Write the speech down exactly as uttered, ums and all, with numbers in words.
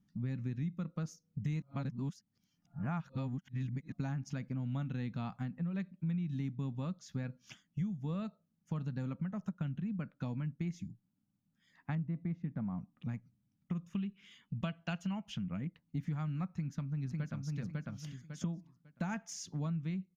where we repurpose their those yeah, uh, plans like you know Manrega and you know like many labor works where you work for the development of the country, but government pays you and they pay shit amount. Like truthfully, but that's an option, right? If you have nothing, something is better. Something is better. So that's one way